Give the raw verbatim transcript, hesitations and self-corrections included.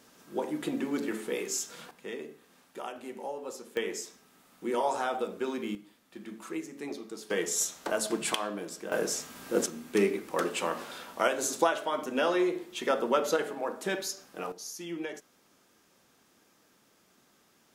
what you can do with your face. Okay? God gave all of us a face. We all have the ability to do crazy things with this face. That's what charm is, guys. That's a big part of charm. All right, this is Flash Fontanelli. Check out the website for more tips, and I will see you next time.